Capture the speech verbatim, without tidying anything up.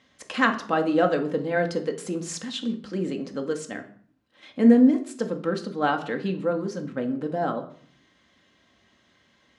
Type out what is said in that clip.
capped by the other with a narrative that seemed specially pleasing to the listener. In the midst of a burst of laughter, he rose and rang the bell.